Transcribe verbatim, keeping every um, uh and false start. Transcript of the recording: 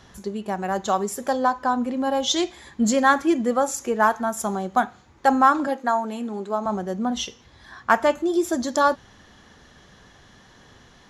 CCTV camera ચોવીસ કલાક કામગીરીમાં રહેશે, જેનાથી દિવસ કે રાતના સમયે પણ તમામ ઘટનાઓને નોંધવામાં મદદ મળશે. આ તકનીકી સજ્જતા